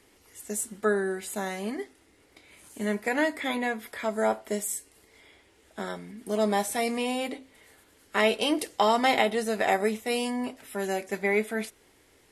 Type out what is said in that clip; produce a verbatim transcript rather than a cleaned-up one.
It's this burr sign. And I'm going to kind of cover up this um, little mess I made. I inked all my edges of everything for like the very first